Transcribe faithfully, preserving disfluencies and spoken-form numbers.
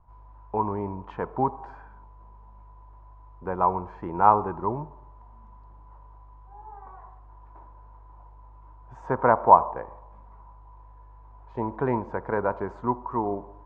unui început de la un final de drum, se prea poate. Și înclin să cred acest lucru